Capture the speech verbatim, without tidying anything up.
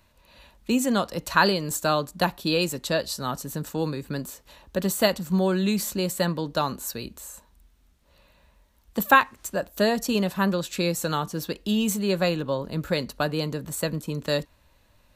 These are not Italian-styled da chiesa church sonatas in four movements, but a set of more loosely assembled dance suites. The fact that thirteen of Handel's trio sonatas were easily available in print by the end of the seventeen thirties